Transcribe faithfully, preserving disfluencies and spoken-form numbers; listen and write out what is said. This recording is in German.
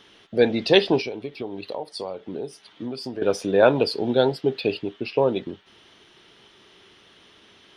Wenn die technische Entwicklung nicht aufzuhalten ist, müssen wir das Lernen des Umgangs mit Technik beschleunigen.